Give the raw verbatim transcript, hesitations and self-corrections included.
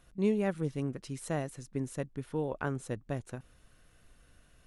Nearly everything that he says has been said before and said better.